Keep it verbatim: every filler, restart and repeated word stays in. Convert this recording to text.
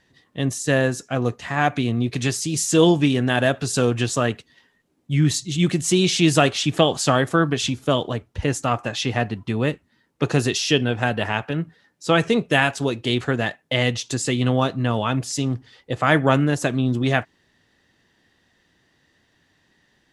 and says, I looked happy. And you could just see Sylvie in that episode, just like you, you could see she's like, she felt sorry for her, but she felt like pissed off that she had to do it because it shouldn't have had to happen. So I think that's what gave her that edge to say, you know what? No, I'm seeing, if I run this, that means we have